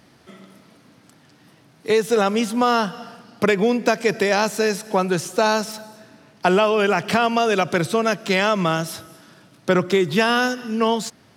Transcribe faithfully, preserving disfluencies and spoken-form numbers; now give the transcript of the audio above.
Es la misma pregunta que te haces cuando estás al lado de la cama de la persona que amas, pero que ya no